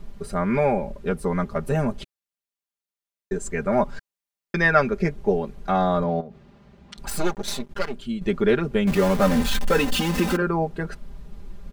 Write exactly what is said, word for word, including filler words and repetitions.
さんのやつをなんか全話聞いてですけれども、ね、なんか結構、あの、すごくしっかり聞いてくれる、勉強のためにしっかり聞いてくれるお客